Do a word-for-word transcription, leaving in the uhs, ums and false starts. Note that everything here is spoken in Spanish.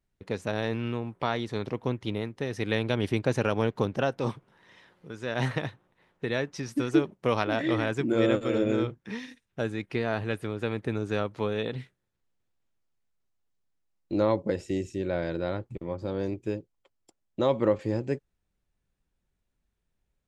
que está en un país o en otro continente, decirle, venga, a mi finca cerramos el contrato. O sea, sería chistoso, pero ojalá, ojalá se pudiera, pero No. no. Así que ah, lastimosamente no se va a poder. No, pues sí, sí, la verdad, lastimosamente. No, pero fíjate